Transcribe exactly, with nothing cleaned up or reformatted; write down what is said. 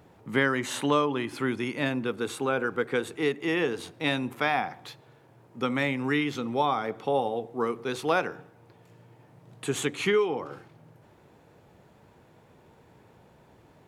very slowly through the end of this letter because it is, in fact, the main reason why Paul wrote this letter. To secure